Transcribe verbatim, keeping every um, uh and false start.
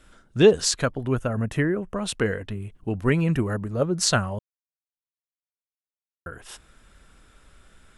This, coupled with our material prosperity, will bring into our beloved South earth.